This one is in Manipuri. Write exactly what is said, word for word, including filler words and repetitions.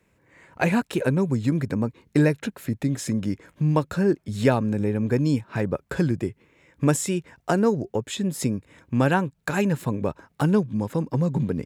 ꯑꯩꯍꯥꯛꯀꯤ ꯑꯅꯧꯕ ꯌꯨꯝꯒꯤꯗꯃꯛ ꯏꯂꯦꯛꯇ꯭ꯔꯤꯛ ꯐꯤꯇꯤꯡꯁꯤꯡꯒꯤ ꯃꯈꯜ ꯌꯥꯝꯅ ꯂꯩꯔꯝꯒꯅꯤ ꯍꯥꯏꯕ ꯈꯜꯂꯨꯗꯦ ꯫ ꯃꯁꯤ ꯑꯅꯧꯕ ꯑꯣꯞꯁꯟꯁꯤꯡ ꯃꯔꯥꯡ ꯀꯥꯏꯅ ꯐꯪꯕ ꯑꯅꯧꯕ ꯃꯐꯝ ꯑꯃꯒꯨꯝꯕꯅꯤ ꯫